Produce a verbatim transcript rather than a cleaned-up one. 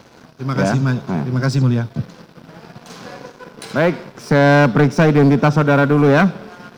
Terima kasih, ya. Terima kasih Mulia. Baik, saya periksa identitas saudara dulu ya.